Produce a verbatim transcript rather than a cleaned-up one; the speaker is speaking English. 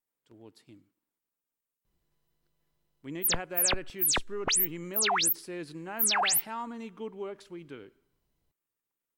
towards him. We need to have that attitude of spiritual humility that says no matter how many good works we do,